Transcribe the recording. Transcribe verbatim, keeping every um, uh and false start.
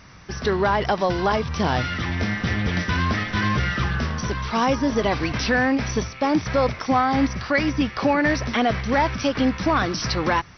It's the ride of a lifetime. Surprises at every turn, suspense-filled climbs, crazy corners, and a breathtaking plunge to wrap.